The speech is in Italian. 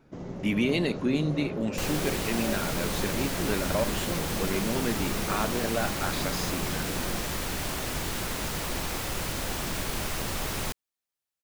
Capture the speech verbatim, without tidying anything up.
Diviene quindi un supercriminale al servizio della Robson con il nome di Ade la Assassina.